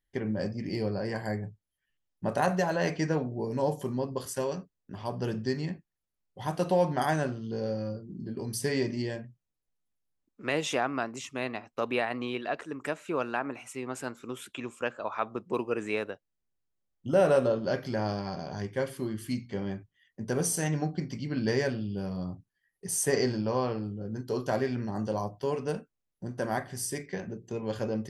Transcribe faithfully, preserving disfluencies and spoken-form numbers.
فاكر المقادير ايه ولا اي حاجة. ما تعدي عليا كده ونقف في المطبخ سوا نحضر الدنيا، وحتى تقعد معانا ال- للأمسية دي يعني. ماشي يا عم، ما عنديش مانع. طب يعني الاكل مكفي ولا اعمل حسابي مثلا في نص كيلو فراخ او حبة برجر زيادة؟ لا لا لا، الأكل ه- هيكفي ويفيد كمان. انت بس يعني ممكن تجيب اللي هي ال- السائل اللي هو اللي انت قلت عليه اللي من عند العطار ده، وانت معاك في السكة ده تبقى خدمتني.